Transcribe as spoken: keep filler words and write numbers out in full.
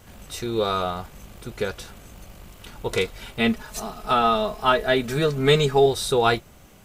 to uh, to cut. Okay, and uh, I, I drilled many holes, so I